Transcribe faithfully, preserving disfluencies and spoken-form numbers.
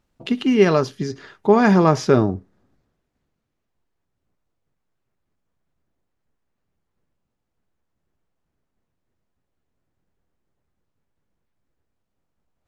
O que que elas fizeram? Qual é a relação?